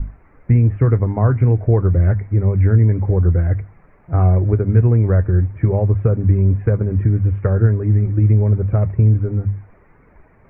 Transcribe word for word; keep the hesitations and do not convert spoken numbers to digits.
being sort of a marginal quarterback, you know, a journeyman quarterback, uh, with a middling record, to all of a sudden being seven and two as a starter and leading leading one of the top teams in the